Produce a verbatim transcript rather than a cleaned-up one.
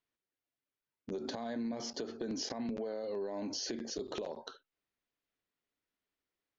The time must have been somewhere around six o'clock.